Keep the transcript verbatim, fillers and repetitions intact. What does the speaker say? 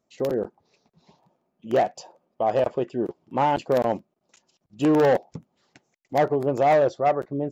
Destroyer. Yet. About halfway through. Monchchrome. Dual. Marco Gonzalez. Robert Kaminsky.